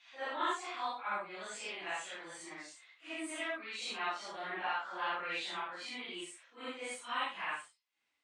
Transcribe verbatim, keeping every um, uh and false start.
that wants to help our real estate investor listeners, consider reaching out to learn about collaboration opportunities with this podcast.